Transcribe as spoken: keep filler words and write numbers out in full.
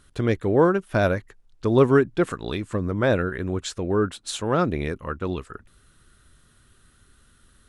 To make a word emphatic, deliver it differently from the manner in which the words surrounding it are delivered.